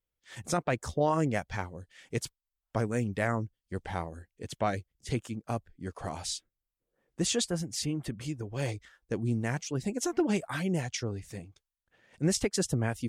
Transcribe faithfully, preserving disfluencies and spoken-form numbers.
It's not by clawing at power. It's by laying down your power. It's by taking up your cross. This just doesn't seem to be the way that we naturally think. It's not the way I naturally think. And this takes us to Matthew